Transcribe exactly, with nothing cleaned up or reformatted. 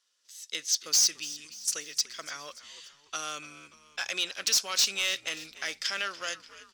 It's, it's supposed to be slated to come out. Um, I I mean, I'm just watching it, and I kind of read